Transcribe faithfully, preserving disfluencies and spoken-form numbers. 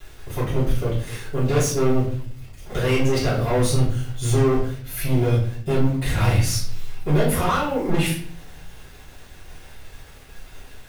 verknüpft wird. Und deswegen drehen sich da draußen so viele im Kreis. Und dann fragen mich